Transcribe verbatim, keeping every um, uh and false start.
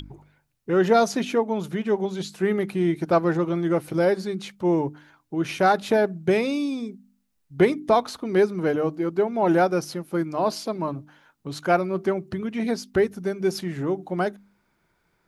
Eu já assisti alguns vídeos, alguns streamers que, que tava jogando League of Legends e, tipo, o chat é bem, bem tóxico mesmo, velho. Eu, eu dei uma olhada assim, eu falei, nossa, mano, os caras não têm um pingo de respeito dentro desse jogo. Como é que